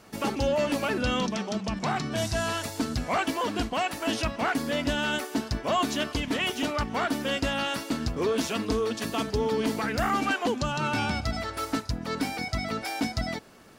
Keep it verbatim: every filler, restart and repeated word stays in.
Amor, o bailão vai bombar, pode pegar. Pode morder, pode beijar, pode pegar. Volte aqui, vem de lá, pode pegar. Hoje a noite tá boa e o bailão vai bombar.